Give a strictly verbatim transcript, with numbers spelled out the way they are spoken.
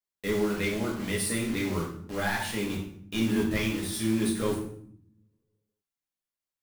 They were they weren't missing. They were crashing into the paint as soon as Kofi